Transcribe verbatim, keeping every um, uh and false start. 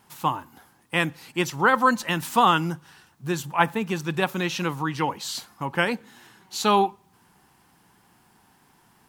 fun. And it's reverence and fun, this I think is the definition of rejoice, okay? So